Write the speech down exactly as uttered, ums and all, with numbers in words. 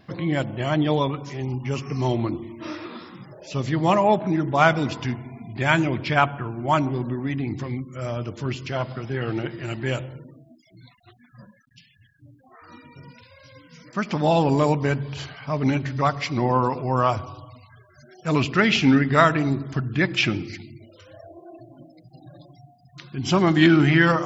Looking at Daniel in just a moment. So if you want to open your Bibles to Daniel chapter one, we'll be reading from uh, the first chapter there in a, in a bit. First of all, a little bit of an introduction or, or a illustration regarding predictions. And some of you here